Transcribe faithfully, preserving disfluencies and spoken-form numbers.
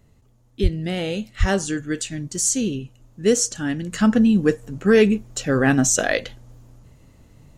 In May, Hazard returned to sea, this time in company with the brig "Tyrannicide".